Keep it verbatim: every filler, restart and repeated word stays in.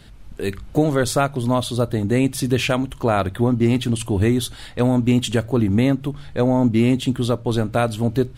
conversar com os nossos atendentes e deixar muito claro que o ambiente nos Correios é um ambiente de acolhimento, é um ambiente em que os aposentados vão ter